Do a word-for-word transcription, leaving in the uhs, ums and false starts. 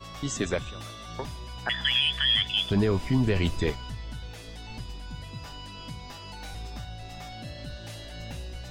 Si ces affirmations ne tenaient aucune vérité.